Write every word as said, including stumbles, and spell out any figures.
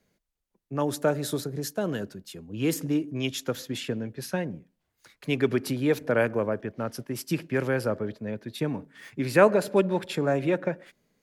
на устах Иисуса Христа на эту тему? Есть ли нечто в Священном Писании? Книга Бытие, вторая глава, пятнадцатый стих, первая заповедь на эту тему. «И взял Господь Бог человека